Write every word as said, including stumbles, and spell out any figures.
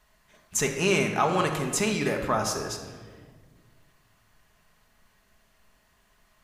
to end. I want to continue that process.